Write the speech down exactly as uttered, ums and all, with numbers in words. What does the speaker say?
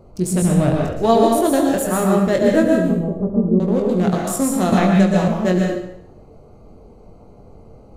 لسنوات، ووصلت أسعار فائدة المنطقة اليورو إلى أقصاها عند معدل